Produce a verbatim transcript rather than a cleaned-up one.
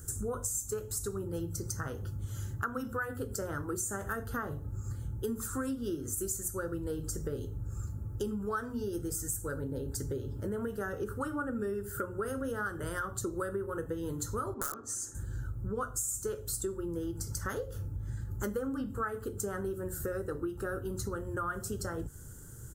What steps do we need to take? And we break it down. We say, okay, in three years, this is where we need to be. In one year, this is where we need to be. And then we go, if we want to move from where we are now to where we want to be in twelve months, what steps do we need to take? And then we break it down even further. We go into a ninety-day